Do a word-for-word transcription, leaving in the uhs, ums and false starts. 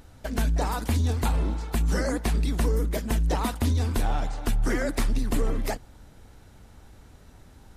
Gonna talk to you. Work on the work, gonna talk to you. Work on the work.